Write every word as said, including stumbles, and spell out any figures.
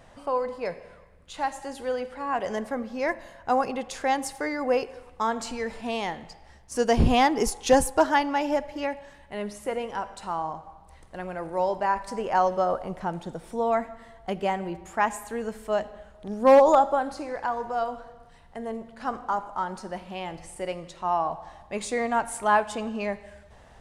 Forward here. Chest is really proud. And then from here, I want you to transfer your weight onto your hand. So the hand is just behind my hip here, and I'm sitting up tall. Then I'm going to roll back to the elbow and come to the floor. Again, we press through the foot, roll up onto your elbow, and then come up onto the hand, sitting tall. Make sure you're not slouching here.